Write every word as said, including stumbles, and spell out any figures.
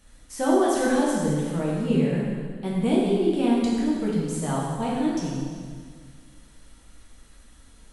So was her husband for a year, and then he began to comfort himself by hunting.